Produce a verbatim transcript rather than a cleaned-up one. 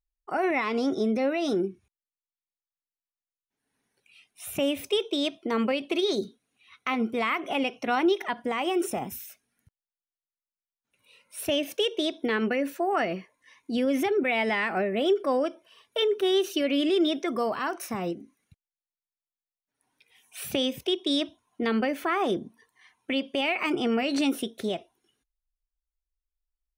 or running in the rain. Safety tip number three. Unplug electronic appliances. Safety tip number four. Use umbrella or raincoat in case you really need to go outside. Safety tip number five. Prepare an emergency kit.